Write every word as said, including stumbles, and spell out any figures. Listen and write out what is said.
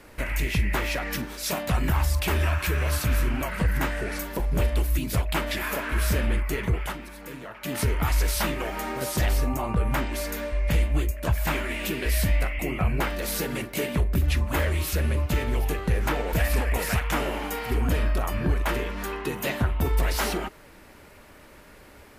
Petition déjà tout, Satanas, killer, killer season of the loopholes. Fuck metal fiends, I'll get you, fuck your cementerio tools. A R quince asesino, assassin on the loose. Hate with the fury, quien le cita con la muerte. Cementerio obituary, cementerio de terror. Es lo que sacó, violenta muerte, te dejan por traición.